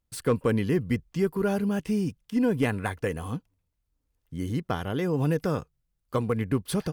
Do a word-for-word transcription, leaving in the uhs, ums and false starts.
यस कम्पनीले वित्तीय कुराहरूमाथि किन ज्ञान राख्दैन, हँ? यही पाराले हो भने त कम्पनी डुब्छ त।